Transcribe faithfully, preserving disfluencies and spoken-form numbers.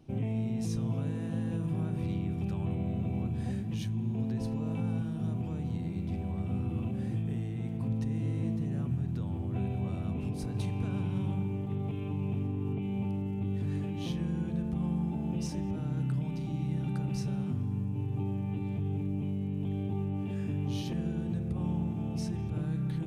Nuit sans rêve à vivre dans l'ombre, jour d'espoir à broyer du noir, écouter tes larmes dans le noir, pour ça tu pars. Je ne pensais pas grandir comme ça. Je ne pensais pas que